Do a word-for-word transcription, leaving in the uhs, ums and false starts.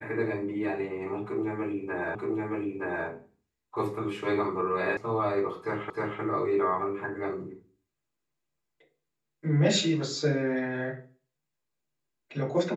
كده جنبيه يعني ممكن نعمل ممكن نعمل كفتة بشوية جنب الرقاق، هو هيبقى اختيار اختيار حلو أوي لو عملنا حاجة جنبي. ماشي، بس آه، لو كفتة